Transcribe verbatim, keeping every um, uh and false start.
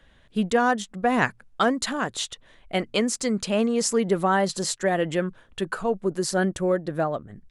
He dodged back, untouched, and instantaneously devised a stratagem to cope with this untoward development.